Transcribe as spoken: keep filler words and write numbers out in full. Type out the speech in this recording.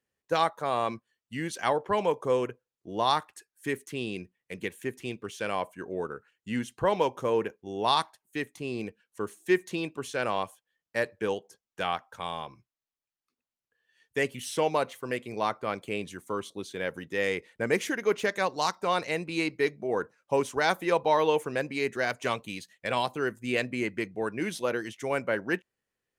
dot com. Use our promo code locked fifteen and get fifteen percent off your order. Use promo code locked fifteen for fifteen percent off at built dot com. Thank you so much for making Locked On Canes your first listen every day. Now make sure to go check out Locked On N B A Big Board. Host Rafael Barlow from N B A Draft Junkies and author of the N B A Big Board newsletter is joined by Rich